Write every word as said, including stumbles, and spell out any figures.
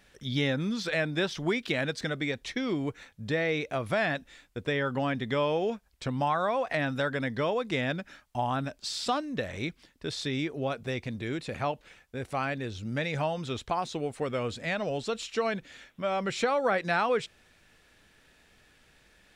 Yins, and this weekend it's going to be a two-day event that they are going to go tomorrow, and they're going to go again on Sunday to see what they can do to help find as many homes as possible for those animals. Let's join uh, Michelle right now.